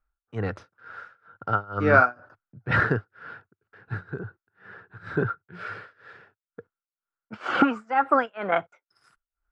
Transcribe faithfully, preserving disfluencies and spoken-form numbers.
in it. Um, Yeah. He's definitely in it.